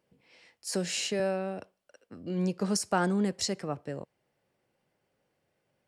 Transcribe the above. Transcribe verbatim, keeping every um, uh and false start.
což nikoho z pánů nepřekvapilo.